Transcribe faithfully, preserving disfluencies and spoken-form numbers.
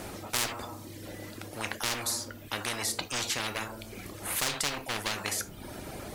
up with arms against each other, fighting over this